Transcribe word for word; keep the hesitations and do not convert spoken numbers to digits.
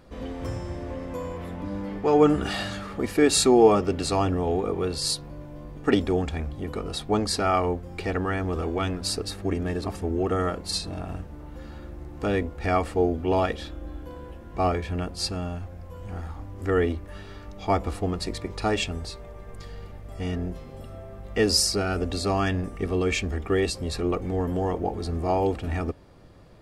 Well, when we first saw the design rule, it was pretty daunting. You've got this wing sail catamaran with a wing that sits forty metres off the water. It's a big, powerful, light boat, and it's uh, you know, very high performance expectations. And as uh, the design evolution progressed and you sort of look more and more at what was involved and how the